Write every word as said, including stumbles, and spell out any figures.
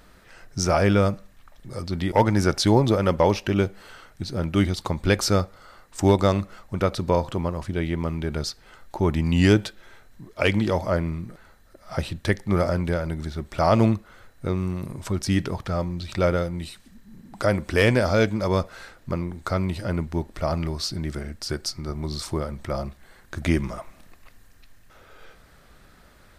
Seiler. Also die Organisation so einer Baustelle ist ein durchaus komplexer Vorgang und dazu brauchte man auch wieder jemanden, der das koordiniert. Eigentlich auch einen Architekten oder einen, der eine gewisse Planung ähm, vollzieht. Auch da haben sich leider nicht keine Pläne erhalten, aber man kann nicht eine Burg planlos in die Welt setzen. Da muss es vorher einen Plan gegeben haben.